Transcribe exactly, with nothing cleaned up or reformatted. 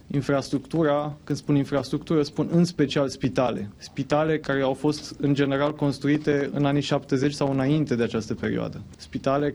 Infrastructura, când spun infrastructură, spun în special spitale. Spitale care au fost în general construite în anii șaptezeci sau înainte de această perioadă. Spitale